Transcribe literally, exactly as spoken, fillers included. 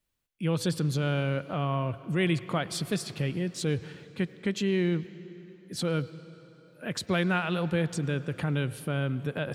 your systems are, are really quite sophisticated. So could could you sort of explain that a little bit, and the, the kind of um, the, uh,